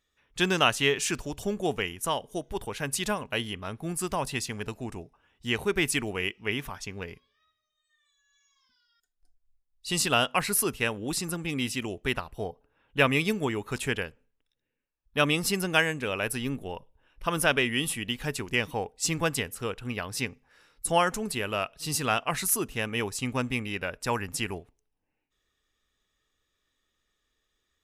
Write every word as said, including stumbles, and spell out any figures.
针对那些试图通过伪造或不妥善记账来隐瞒工资盗窃行为的雇主，也会被记录为违法行为。新西兰二十四天无新增病例记录被打破，两名英国游客确诊。两名新增感染者来自英国，他们在被允许离开酒店后，新冠检测呈阳性，从而终结了新西兰二十四天没有新冠病例的骄人记录。